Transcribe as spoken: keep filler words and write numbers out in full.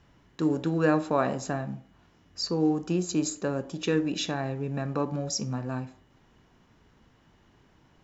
to do well for exam so this is the teacher which I remember most in my life